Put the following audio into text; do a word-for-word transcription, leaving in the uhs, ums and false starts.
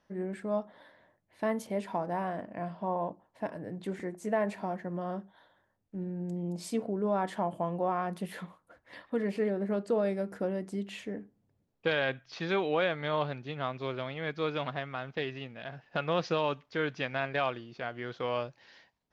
比如说番茄炒蛋，然后番就是鸡蛋炒什么，嗯，西葫芦啊，炒黄瓜啊这种，或者是有的时候做一个可乐鸡翅。对，其实我也没有很经常做这种，因为做这种还蛮费劲的，很多时候就是简单料理一下，比如说